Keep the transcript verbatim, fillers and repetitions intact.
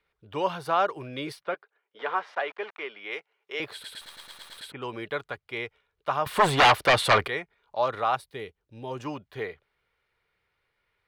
दो हज़ार उन्नीस तक यहाँ साइकिल के लिए एक किलोमीटर तक के तहफ़्फ़ुज़ याफ्ता सड़कें और रास्ते मौजूद थे।